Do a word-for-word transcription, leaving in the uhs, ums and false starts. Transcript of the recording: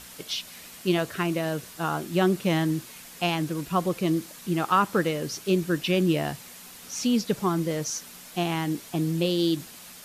you know, kind of uh, Youngkin and the Republican, you know, operatives in Virginia seized upon this and and made